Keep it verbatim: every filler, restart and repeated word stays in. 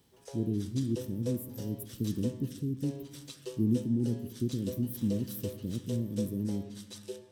wurde Hugo Chavez als Präsident bestätigt. Wenige Monate später, am fünften März, verstarb er an seiner